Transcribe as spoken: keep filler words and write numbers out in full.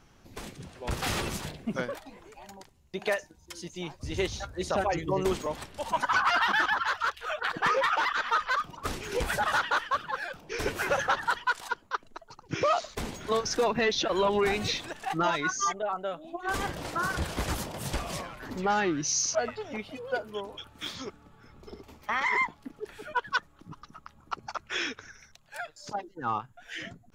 Okay. Ticket, C T, Z H. This is a fight you don't lose, bro. Long scope, headshot, long range. Nice. Under, under. Nice. You hit that, bro. Sign now.